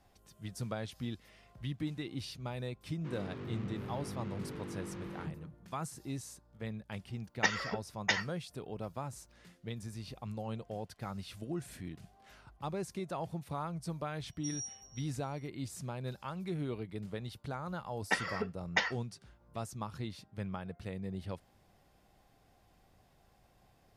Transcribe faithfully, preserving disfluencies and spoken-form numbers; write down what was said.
Wie zum Beispiel, wie binde ich meine Kinder in den Auswanderungsprozess mit ein? Was ist, wenn ein Kind gar nicht auswandern möchte oder was, wenn sie sich am neuen Ort gar nicht wohlfühlen? Aber es geht auch um Fragen zum Beispiel, wie sage ich es meinen Angehörigen, wenn ich plane auszuwandern? Und was mache ich, wenn meine Pläne nicht auf